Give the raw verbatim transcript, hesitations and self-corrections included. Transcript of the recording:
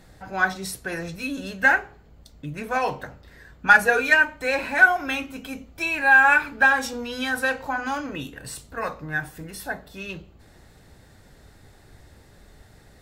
com as despesas de ida e de volta. Mas eu ia ter realmente que tirar das minhas economias. Pronto, minha filha, isso aqui